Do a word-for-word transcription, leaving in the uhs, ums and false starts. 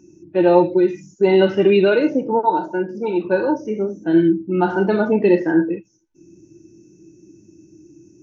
Pero pues en los servidores hay como bastantes minijuegos y esos están bastante más interesantes.